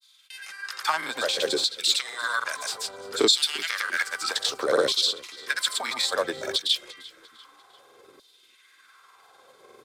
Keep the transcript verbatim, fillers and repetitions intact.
Time is precious. Store our benefits. So time is our benefits extra precious. That's why we started message.